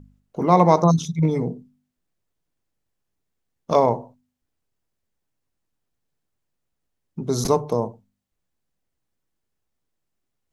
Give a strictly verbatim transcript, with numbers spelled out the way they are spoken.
كلها على بعضها عشرين يوم. اه بالظبط اه.